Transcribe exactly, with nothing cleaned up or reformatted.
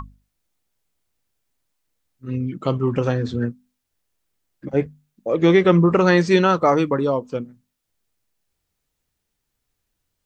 Computer science में भाई, और क्योंकि कंप्यूटर साइंस ही ना काफी बढ़िया ऑप्शन है।